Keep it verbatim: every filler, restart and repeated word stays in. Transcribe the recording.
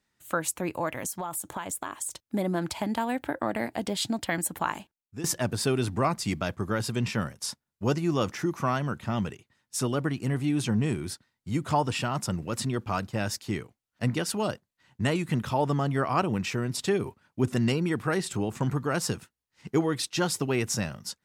First three orders while supplies last. Minimum ten dollars per order. Additional terms apply. This episode is brought to you by Progressive Insurance. Whether you love true crime or comedy, celebrity interviews or news, you call the shots on what's in your podcast queue. And guess what? Now you can call them on your auto insurance too with the Name Your Price tool from Progressive. It works just the way it sounds.